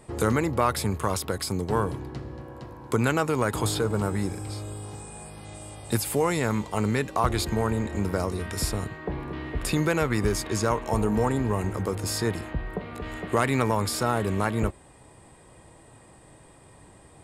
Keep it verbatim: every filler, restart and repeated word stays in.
There are many boxing prospects in the world, but none other like Jose Benavidez. It's four A M on a mid-August morning in the Valley of the Sun. Team Benavidez is out on their morning run above the city, riding alongside and lighting up